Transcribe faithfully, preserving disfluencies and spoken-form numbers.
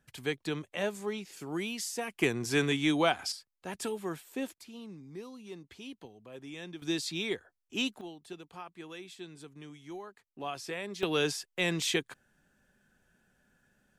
victim every three seconds in the U S That's over fifteen million people by the end of this year, equal to the populations of New York, Los Angeles, and Chicago.